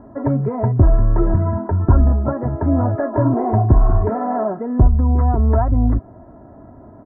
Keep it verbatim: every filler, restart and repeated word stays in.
I'm the baddest thing out of the mess. Yeah, they love the way I'm riding this.